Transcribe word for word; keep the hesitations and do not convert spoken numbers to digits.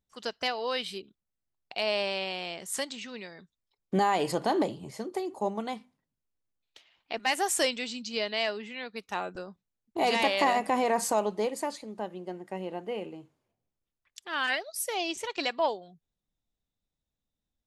escuto até hoje é Sandy Júnior. Não, isso eu também. Isso não tem como, né? É mais a Sandy hoje em dia, né? O Júnior, coitado. É, ele Já tá com a era. carreira solo dele. Você acha que não tá vingando a carreira dele? Ah, eu não sei. Será que ele é bom?